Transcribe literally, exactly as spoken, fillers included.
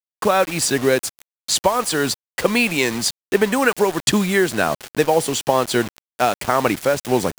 Cloud e-cigarettes sponsors comedians. They've been doing it for over two years now. They've also sponsored uh, comedy festivals like